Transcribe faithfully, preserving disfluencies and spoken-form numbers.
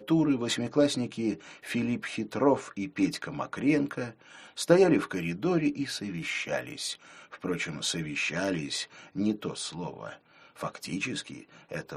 Туры восьмиклассники Филипп Хитров и Петька Макренко стояли в коридоре и совещались. Впрочем, совещались — не то слово. Фактически это